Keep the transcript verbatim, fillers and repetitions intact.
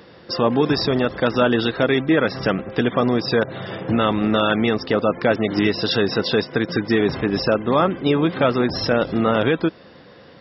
Свабоды сёння адказалі жыхары Берасця. Тэлефануйце нам на менскі аўтаадказнік дзвесце шэсцьдзесят шэсць тридцать девять пятьдесят два і выказвайцеся на гэтую